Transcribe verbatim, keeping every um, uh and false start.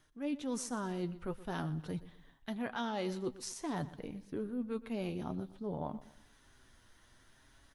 Rachel sighed profoundly, and her eyes looked sadly through her bouquet on the floor.